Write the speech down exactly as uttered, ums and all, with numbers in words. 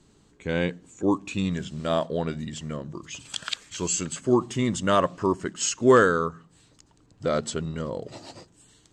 Okay, fourteen is not one of these numbers. So since fourteen is not a perfect square, that's a no.